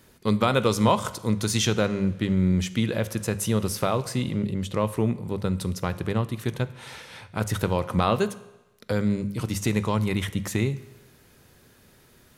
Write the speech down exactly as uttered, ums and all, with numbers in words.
Und wenn er das macht, und das ist ja dann beim Spiel F C Z Sion das Foul im, im Strafraum, wo dann zum zweiten Penalty geführt hat, hat sich der V A R gemeldet. Ähm, ich habe die Szene gar nicht richtig gesehen.